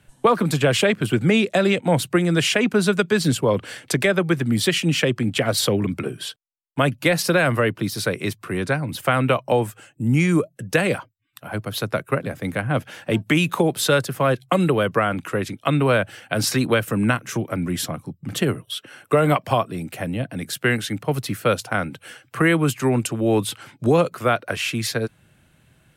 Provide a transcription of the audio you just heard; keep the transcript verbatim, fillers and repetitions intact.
Welcome to Jazz Shapers with me, Elliot Moss, bringing the shapers of the business world together with the musicians shaping jazz, soul and blues. My guest today, I'm very pleased to say, is Priya Downs, founder of New Daya. I hope I've said that correctly. I think I have. A B Corp certified underwear brand creating underwear and sleepwear from natural and recycled materials. Growing up partly in Kenya and experiencing poverty firsthand, Priya was drawn towards work that, as she says,